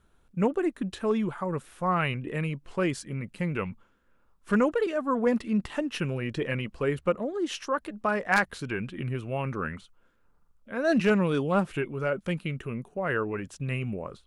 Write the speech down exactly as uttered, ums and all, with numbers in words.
Nobody could tell you how to find any place in the kingdom, for nobody ever went intentionally to any place, but only struck it by accident in his wanderings, and then generally left it without thinking to inquire what its name was.